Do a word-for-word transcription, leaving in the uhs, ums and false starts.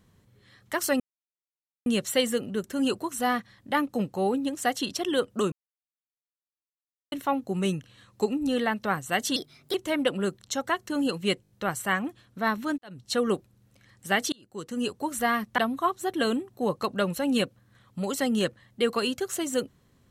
Các doanh nghiệp xây dựng được thương hiệu quốc gia đang củng cố những giá trị chất lượng đổi tiên phong của mình, cũng như lan tỏa giá trị, tiếp thêm động lực cho các thương hiệu Việt tỏa sáng và vươn tầm châu lục. Giá trị của thương hiệu quốc gia đóng góp rất lớn của cộng đồng doanh nghiệp. Mỗi doanh nghiệp đều có ý thức xây dựng